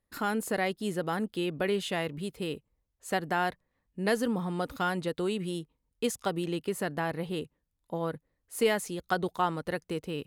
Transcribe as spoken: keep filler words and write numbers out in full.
خان سرائیکی زبان کے بڑے شاعر بھی تھے سردار نذر محمد خان جتوئی بھی اس قبیلے کے سردار رہے اور سیاسی قد وقامت رکھتے تھے ۔